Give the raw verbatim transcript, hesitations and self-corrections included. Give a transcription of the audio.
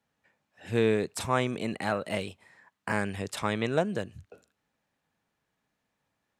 her time in L A and her time in London.